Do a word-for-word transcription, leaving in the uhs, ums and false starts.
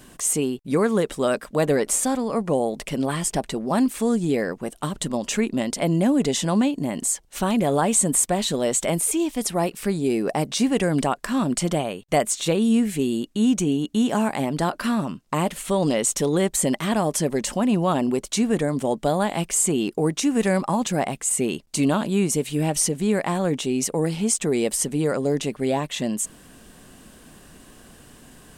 See, your lip look, whether it's subtle or bold, can last up to one full year with optimal treatment and no additional maintenance. Find a licensed specialist and see if it's right for you at Juvederm dot com today. That's J U V E D E R M dot com. Add fullness to lips in adults over twenty-one with Juvederm Volbella X C or Juvederm Ultra X C. Do not use if you have severe allergies or a history of severe allergic reactions.